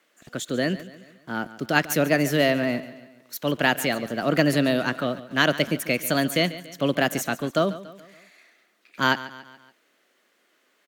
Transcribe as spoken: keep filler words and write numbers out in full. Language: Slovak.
ako študent. A túto akciu organizujeme v spolupráci, alebo teda organizujeme ju ako Národ technickej excelencie v spolupráci s fakultou. A